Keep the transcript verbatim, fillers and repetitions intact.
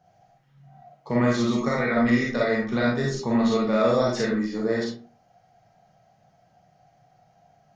Comenzó su carrera militar en Flandes como soldado al servicio de Espartero.